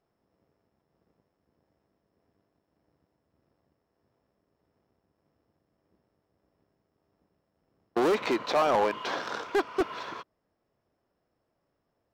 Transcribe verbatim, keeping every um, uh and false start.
Wicked tailwind.